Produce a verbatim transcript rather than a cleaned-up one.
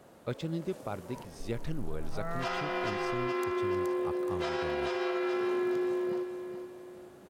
أچھن ہٕنٛدِ پردٕکۍ زیٹھن وٲلۍ زخم چھِ انسٲنی أچھن ہٕنٛز اکھ عام بٮ۪مٲرۍ۔